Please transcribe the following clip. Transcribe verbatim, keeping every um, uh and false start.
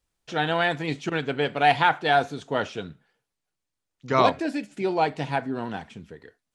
I know Anthony's chewing at the bit, but I have to ask this question. Go. What does it feel like to have your own action figure?